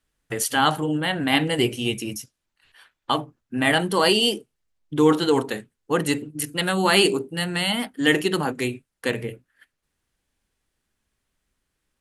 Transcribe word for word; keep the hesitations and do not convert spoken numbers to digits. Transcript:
Staff room में ma'am ने देखी ये चीज। अब मैडम तो आई दौड़ते दौड़ते, और जित जितने में वो आई उतने में लड़की तो भाग गई करके।